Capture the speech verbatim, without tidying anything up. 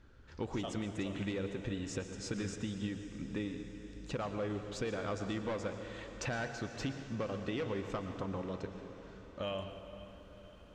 Och skit som inte är inkluderat i priset. Så det stiger ju, det kravlar ju upp sig där. Alltså det är ju bara så här, tax och tipp, bara det var ju femton dollar typ. Ja.